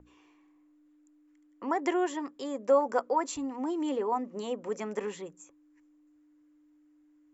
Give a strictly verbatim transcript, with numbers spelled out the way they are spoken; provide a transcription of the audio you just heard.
Мы дружим, и долго очень мы миллион дней будем дружить.